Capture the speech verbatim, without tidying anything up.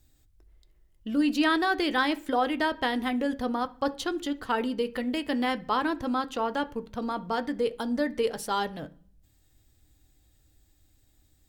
Louisiana दे राहें Florida panhandle थमां पच्छम च खाड़ी दे कंढे कन्नै बारां थमां चौदां फुट्ट थमां बद्ध दे अंधड़ दे असार न।